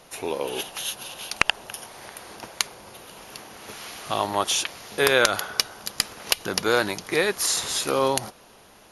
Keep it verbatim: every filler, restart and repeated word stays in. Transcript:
flow. How much air the burning gets. So